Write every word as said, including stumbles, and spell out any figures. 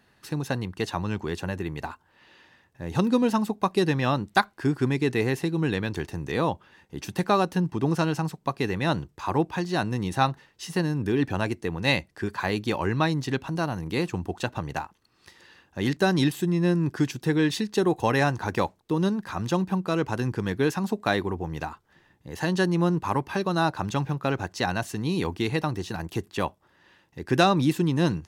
세무사님께 자문을 구해 전해드립니다. 현금을 상속받게 되면 딱 그 금액에 대해 세금을 내면 될 텐데요. 주택과 같은 부동산을 상속받게 되면 바로 팔지 않는 이상 시세는 늘 변하기 때문에 그 가액이 얼마인지를 판단하는 게 좀 복잡합니다. 일단 일 순위는 그 주택을 실제로 거래한 가격 또는 감정평가를 받은 금액을 상속가액으로 봅니다. 사연자님은 바로 팔거나 감정평가를 받지 않았으니 여기에 해당되진 않겠죠. 그 다음 이 순위는